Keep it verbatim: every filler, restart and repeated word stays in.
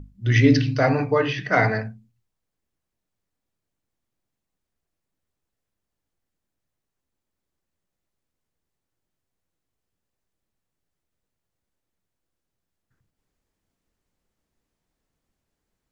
do jeito que tá, não pode ficar, né?